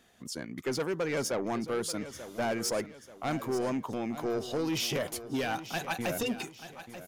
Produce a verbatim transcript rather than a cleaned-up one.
in, because everybody has that one person that is like, I'm cool, I'm cool, I'm cool. Holy shit. Yeah, I, I, yeah. I think